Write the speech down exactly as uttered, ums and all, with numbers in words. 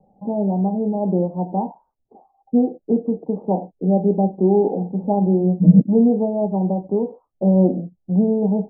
La marina de Rapa, c'est époustouflant. Il y a des bateaux, on peut faire des mini-voyages en bateau, euh, des